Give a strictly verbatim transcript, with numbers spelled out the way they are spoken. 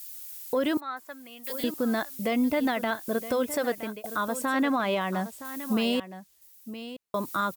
ഒരു മാസം നീണ്ടു നിൽക്കുന്ന ദണ്ഡനട നൃത്തോത്സവത്തിന്റെ അവസാനമായാണ് മേളം ആഘോഷിക്കുന്നത്.